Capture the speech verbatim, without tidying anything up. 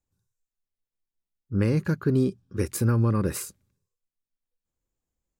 明確に別のものです。